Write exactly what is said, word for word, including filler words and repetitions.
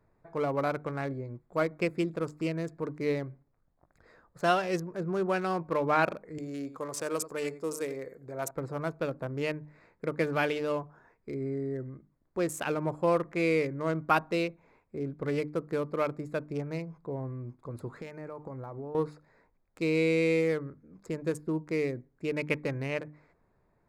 colaborar con alguien? ¿Cuál, qué filtros tienes? Porque, o sea, es, es muy bueno probar y conocer los proyectos de, de las personas, pero también creo que es válido, eh, pues a lo mejor que no empate el proyecto que otro artista tiene con, con su género, con la voz. ¿Qué sientes tú que tiene que tener